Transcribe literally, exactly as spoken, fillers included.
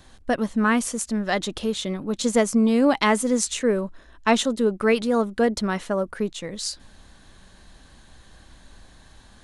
But with my system of education, which is as new as it is true, I shall do a great deal of good to my fellow creatures.